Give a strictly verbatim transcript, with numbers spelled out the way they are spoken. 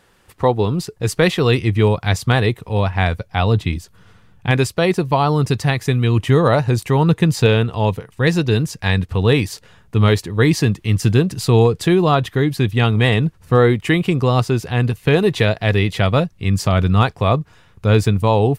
problems, especially if you're asthmatic or have allergies. And a spate of violent attacks in Mildura has drawn the concern of residents and police. The most recent incident saw two large groups of young men throw drinking glasses and furniture at each other inside a nightclub. Those involved